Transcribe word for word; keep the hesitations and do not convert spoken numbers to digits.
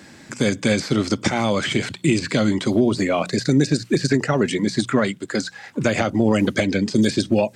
there, there's sort of the power shift is going towards the artist. And this is this is encouraging. This is great because they have more independence, and this is what